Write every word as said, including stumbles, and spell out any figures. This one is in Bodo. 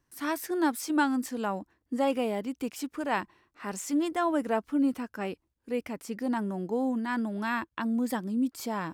सा सोनाब सिमा ओनसोलाव जायगायारि टेक्सिफोरा हारसिङै दावबायग्राफोरनि थाखाय रैखाथि गोनां नंगौ ना नङा आं मोजाङै मिथिया।